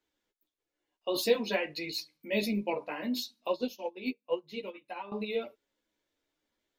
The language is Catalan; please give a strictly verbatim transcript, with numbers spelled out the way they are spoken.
Els seus èxits més importants els assolí al Giro d'Itàlia.